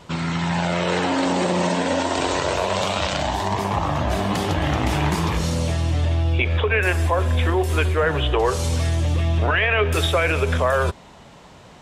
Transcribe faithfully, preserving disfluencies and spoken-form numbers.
He put it in park, threw open the driver's door, ran out the side of the car,